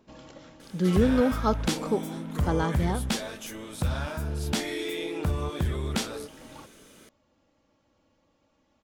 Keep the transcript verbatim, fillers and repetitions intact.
Do you know how to cook falafel?